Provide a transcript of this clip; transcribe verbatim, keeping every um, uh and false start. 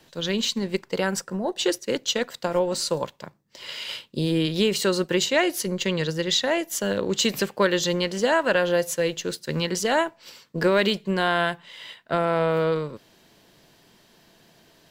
то женщина в викторианском обществе – это человек второго сорта. И ей все запрещается, ничего не разрешается, учиться в колледже нельзя, выражать свои чувства нельзя, говорить на... Э-